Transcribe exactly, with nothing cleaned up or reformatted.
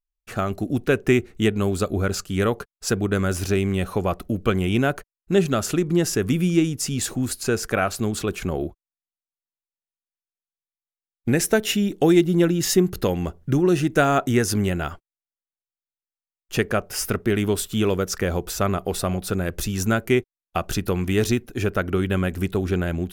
Chánku u tety jednou za uherský rok se budeme zřejmě chovat úplně jinak, než na slibně se vyvíjející schůzce s krásnou slečnou. Nestačí ojedinělý symptom, důležitá je změna. Čekat s trpělivostí loveckého psa na osamocené příznaky a přitom věřit, že tak dojdeme k vytouženému